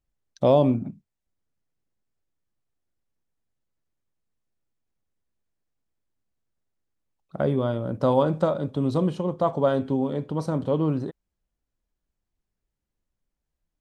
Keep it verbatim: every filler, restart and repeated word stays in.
اه م- ايوه ايوه. انت هو انت انتوا نظام الشغل بتاعكم بقى، انتوا انتوا مثلا بتقعدوا